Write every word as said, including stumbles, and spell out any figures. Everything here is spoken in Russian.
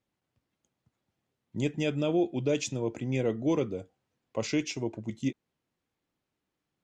Нет ни одного удачного примера города, пошедшего по пути